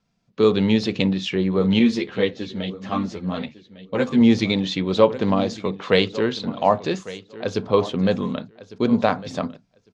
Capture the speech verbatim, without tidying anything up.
build a music industry where music creators make tons of money? What if the music industry was optimized for creators and artists as opposed to middlemen? Wouldn't that be something?